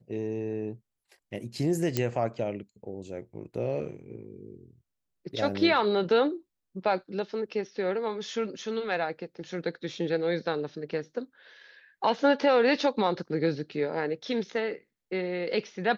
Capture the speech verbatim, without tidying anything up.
Ee, Yani ikiniz de cefakarlık olacak burada. Ee, Çok iyi Yani anladım. Bak lafını kesiyorum ama şu, şunu merak ettim şuradaki düşünceni o yüzden lafını kestim. Aslında teoride çok mantıklı gözüküyor. Yani kimse e, eksi de